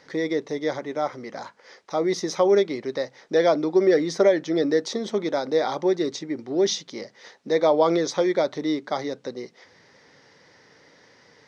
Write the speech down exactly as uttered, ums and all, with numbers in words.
그에게 되게 하리라 함이라. 다윗이 사울에게 이르되 내가 누구며 이스라엘 중에 내 친속이라 내 아버지의 집이 무엇이기에 내가 왕의 사위가 되리이까 하였더니